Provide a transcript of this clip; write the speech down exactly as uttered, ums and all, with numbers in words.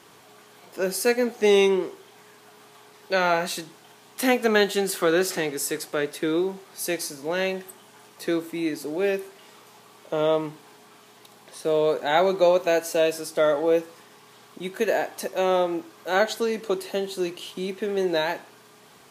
The second thing, uh, should tank dimensions for this tank is six by two. six is the length, two feet is the width. Um, so I would go with that size to start with. You could um, actually potentially keep him in that